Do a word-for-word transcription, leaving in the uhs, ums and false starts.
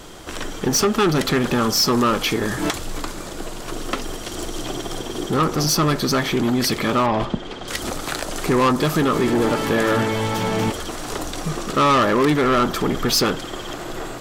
And sometimes I turn it down so much here. No, it doesn't sound like there's actually any music at all. Okay, well I'm definitely not leaving that up there. Alright, we'll leave it around twenty percent.